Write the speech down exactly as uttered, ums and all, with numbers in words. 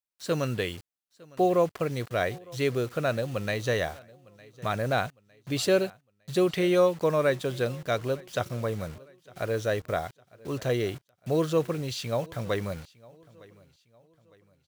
सोमोन्दै पौरवफोरनिफ्राय जेबो खोनानो मोननाय जाया, मानोना बिसोर यौधेय गणराज्यजों गाग्लोब जाखांबायमोन आरो जायफ्रा उल्थायै मौर्यफोरनि सिङाव थांबायमोन।